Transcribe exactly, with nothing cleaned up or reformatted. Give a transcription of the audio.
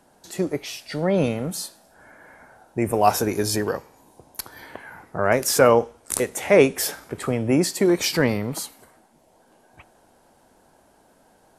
two extremes, the velocity is zero. All right, so it takes between these two extremes